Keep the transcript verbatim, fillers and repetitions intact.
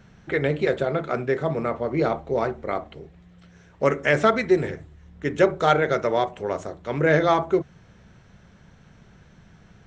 मुमकिन है कि अचानक अनदेखा मुनाफा भी आपको आज प्राप्त हो। और ऐसा भी दिन है कि जब कार्य का दबाव थोड़ा सा कम रहेगा आपके